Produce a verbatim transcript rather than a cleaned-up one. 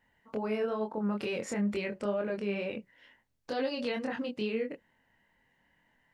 puedo como que sentir todo lo que, todo lo que quieren transmitir